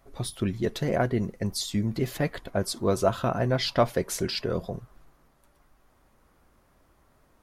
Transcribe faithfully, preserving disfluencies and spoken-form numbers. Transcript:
Postulierte er den Enzymdefekt als Ursache einer Stoffwechselstörung.